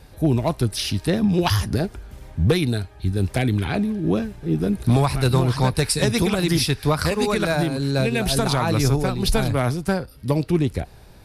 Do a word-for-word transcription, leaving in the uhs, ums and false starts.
تكون عطلة الشتاء موحدة بين اذا التعليم العالي واذا موحده دون الكونتكست انتم اللي باش توخروا ولا لا لا مش ترجع للعالي، مش ترجع دون تو لي كا.